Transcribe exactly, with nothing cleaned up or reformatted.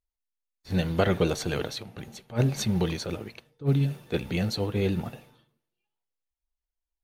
Sin embargo, la celebración principal simboliza la victoria del bien sobre el mal.